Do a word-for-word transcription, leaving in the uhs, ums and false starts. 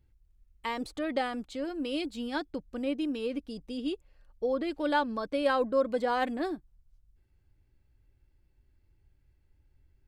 Amsterdam च में जि'यां तुप्पने दी मेद कीती ही ओह्दे कोला मते आउटडोर बजार न।